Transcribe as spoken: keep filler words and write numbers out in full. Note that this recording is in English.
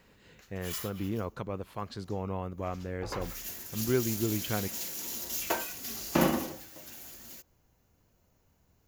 and it's going to be, you know, a couple other functions going on while I'm there. So I'm really, really trying to